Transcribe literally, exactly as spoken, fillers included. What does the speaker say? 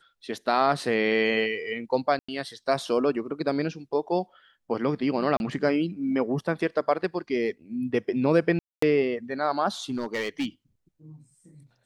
Si estás eh, en compañía, si estás solo, yo creo que también es un poco, pues lo que te digo, ¿no? La música a mí me gusta en cierta parte porque dep- no depende de, de nada más, sino que de ti.